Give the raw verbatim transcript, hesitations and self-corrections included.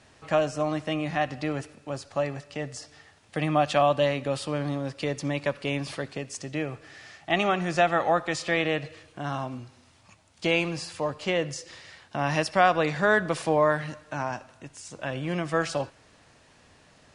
because the only thing you had to do with, was play with kids pretty much all day, go swimming with kids, make up games for kids to do. Anyone who's ever orchestrated um, games for kids uh, has probably heard before, uh, it's a universal